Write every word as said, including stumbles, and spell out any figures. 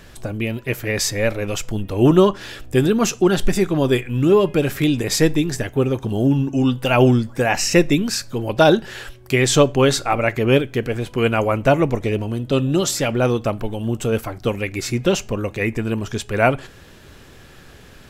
también F S R dos punto uno. Tendremos una especie como de nuevo perfil de settings, de acuerdo, como un ultra ultra settings como tal, que eso pues habrá que ver qué P Cs pueden aguantarlo, porque de momento no se ha hablado tampoco mucho de factor requisitos, por lo que ahí tendremos que esperar.